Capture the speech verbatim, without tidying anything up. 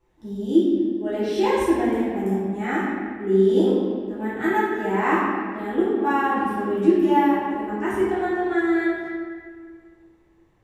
Ki boleh share sebanyak-banyaknya link teman anak ya. Jangan lupa di follow juga. Terima kasih teman-teman.